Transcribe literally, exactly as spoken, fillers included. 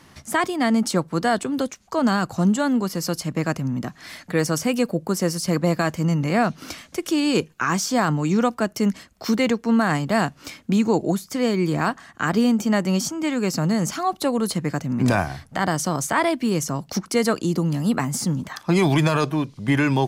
쌀이 나는 지역보다 좀 더 춥거나 건조한 곳에서 재배가 됩니다. 그래서 세계 곳곳에서 재배가 되는데요. 특히 아시아, 뭐 유럽 같은 구대륙뿐만 아니라 미국, 오스트레일리아, 아르헨티나 등의 신대륙에서는 상업적으로 재배가 됩니다. 네. 따라서 쌀에 비해서 국제적 이동량이 많습니다. 하긴 우리나라도 밀을 뭐